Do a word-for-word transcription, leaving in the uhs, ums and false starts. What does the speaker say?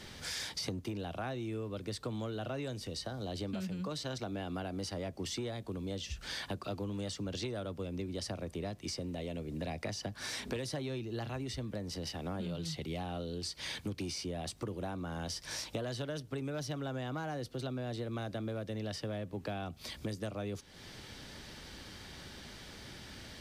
sentint la ràdio, perquè és com molt la ràdio encesa, la gent va fent uh-huh. coses, la meva mare més allà cosia, economia, economia submergida, ara podem dir ja s'ha retirat i Senda ja no vindrà a casa, però és allò, i la ràdio sempre encesa, no? Allò, uh-huh. els serials, notícies, programes, i aleshores primer va ser amb la meva mare, després la meva germana també va tenir la seva època més de ràdio